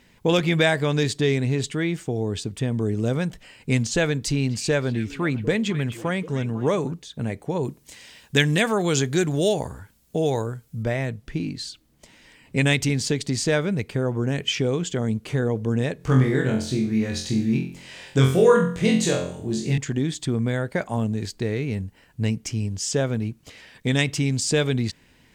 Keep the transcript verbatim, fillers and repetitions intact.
Well, looking back on this day in history for September eleventh, in seventeen seventy-three, Benjamin Franklin wrote, and I quote, "There never was a good war or bad peace." In nineteen sixty-seven, The Carol Burnett Show, starring Carol Burnett, premiered on C B S T V. The Ford Pinto was introduced to America on this day in nineteen seventy. In nineteen seventy,